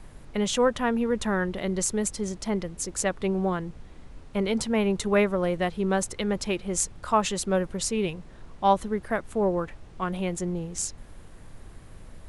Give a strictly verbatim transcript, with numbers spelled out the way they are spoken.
In a short time he returned, and dismissed his attendants excepting one, and intimating to Waverley that he must imitate his cautious mode of proceeding, all three crept forward on hands and knees.